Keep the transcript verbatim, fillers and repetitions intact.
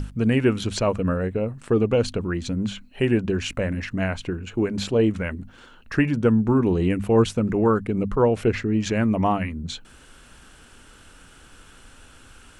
The natives of South America, for the best of reasons, hated their Spanish masters who enslaved them, treated them brutally, and forced them to work in the pearl fisheries and the mines.